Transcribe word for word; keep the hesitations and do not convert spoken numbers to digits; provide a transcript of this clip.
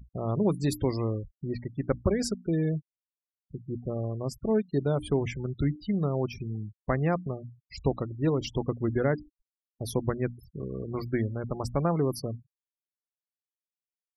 А, ну, вот здесь тоже есть какие-то пресеты, какие-то настройки, да, все, в общем, интуитивно, очень понятно, что как делать, что как выбирать. Особо нет э, нужды на этом останавливаться.